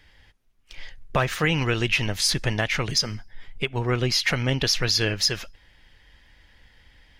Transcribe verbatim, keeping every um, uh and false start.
By freeing religion of supernaturalism, it will release tremendous reserves of